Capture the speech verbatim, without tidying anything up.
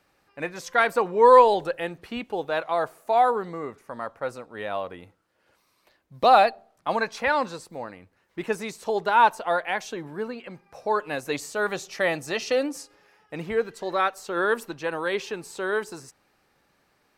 And it describes a world and people that are far removed from our present reality. But I want to challenge this morning, because these toldats are actually really important as they serve as transitions. And here the toldat serves, the generation serves as